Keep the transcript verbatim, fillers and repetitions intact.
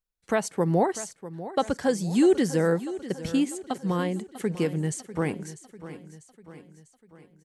expressed remorse, but because you deserve the peace of mind forgiveness brings.